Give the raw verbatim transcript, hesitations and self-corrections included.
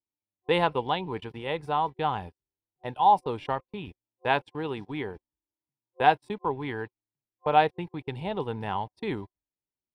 They have the language of the exiled guys, and also sharp teeth. That's really weird. That's super weird, but I think we can handle them now, too.